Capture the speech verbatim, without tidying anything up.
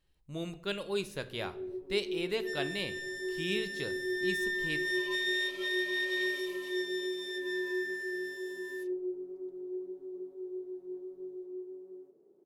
मुमकन होई सकेआ ते एह्‌दे कन्नै खीर च इस खेतर